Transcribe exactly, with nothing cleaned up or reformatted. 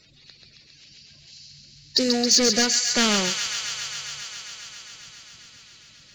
Ты уже достал!